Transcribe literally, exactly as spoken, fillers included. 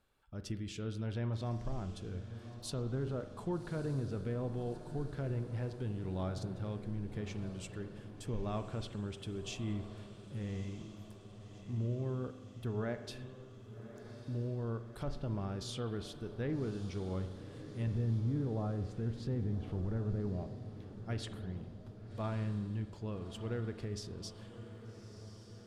Uh, T V shows, and there's Amazon Prime too. So there's a cord cutting is available. Cord cutting has been utilized in the telecommunication industry to allow customers to achieve a more direct, more customized service that they would enjoy, and then utilize their savings for whatever they want. Ice cream, buying new clothes, whatever the case is.